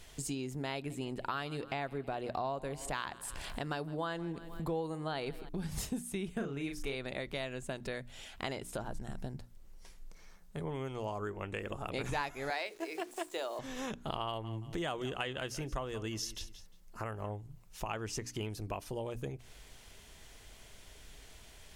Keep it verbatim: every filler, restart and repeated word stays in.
these magazines. I knew everybody, all their stats, and my one goal in life was to see a Leafs game at Air Canada Centre, and it still hasn't happened. And when we win the lottery one day, it'll happen. Exactly, right? Still. Um, but yeah, we, I, I've seen probably at least, I don't know, five or six games in Buffalo, I think.